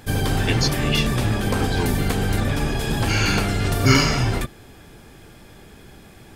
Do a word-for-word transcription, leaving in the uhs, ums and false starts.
Station when it's over.